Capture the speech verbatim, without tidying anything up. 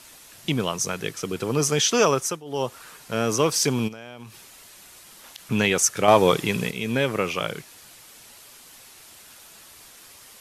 І Мілан знайде, як забити. Вони знайшли, але це було зовсім не, не яскраво і не, і не вражають.